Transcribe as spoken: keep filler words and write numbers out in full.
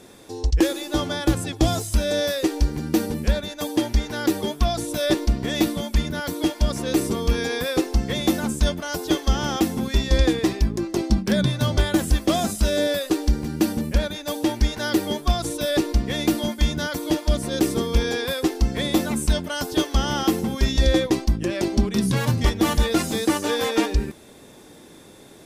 Ele não merece você, ele não combina com você. Quem combina com você sou eu, quem nasceu pra te amar fui eu. Ele não merece você, ele não combina com você. Quem combina com você sou eu, quem nasceu pra te amar fui eu. E é por isso que não me esqueceu.